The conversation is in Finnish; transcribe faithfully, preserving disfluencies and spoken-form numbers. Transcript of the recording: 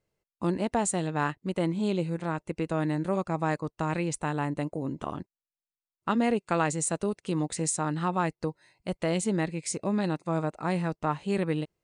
On epäselvää, miten hiilihydraattipitoinen ruoka vaikuttaa riistaeläinten kuntoon. Amerikkalaisissa tutkimuksissa on havaittu, että esimerkiksi omenat voivat aiheuttaa hirville